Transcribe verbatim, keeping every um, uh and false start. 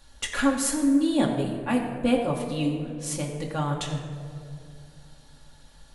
"To come so near me, I beg of you," said the garter.